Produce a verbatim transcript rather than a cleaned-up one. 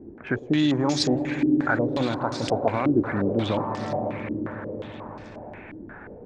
Je suis véonciste à l'ensemble d'infracontemporain depuis douze ans.